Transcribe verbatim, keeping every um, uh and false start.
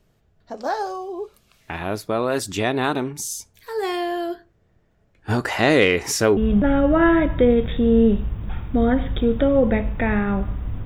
Hello. As well as Jen Adams. Hello. Okay, so... Mosquito background